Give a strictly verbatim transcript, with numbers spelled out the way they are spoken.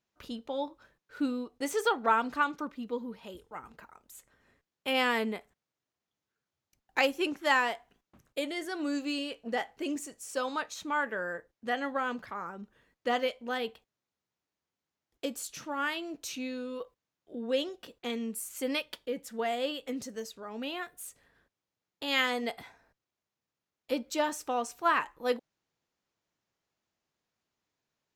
people who, this is a rom-com for people who hate rom-coms. And I think that it is a movie that thinks it's so much smarter than a rom-com that it, like, it's trying to wink and cynic its way into this romance, and it just falls flat. Like,